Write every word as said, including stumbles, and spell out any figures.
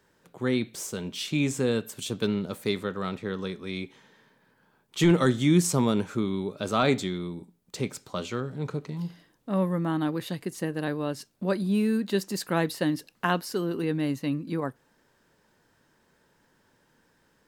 grapes and Cheez-Its, which have been a favorite around here lately. June, are you someone who, as I do, takes pleasure in cooking? Oh, Roman, I wish I could say that I was. What you just described sounds absolutely amazing. You are